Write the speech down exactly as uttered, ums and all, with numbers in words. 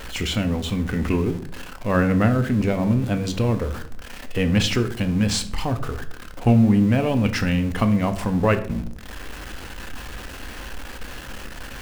Mister Samuelson concluded, are an American gentleman and his daughter, a Mister and Miss Parker, whom we met on the train coming up from Brighton.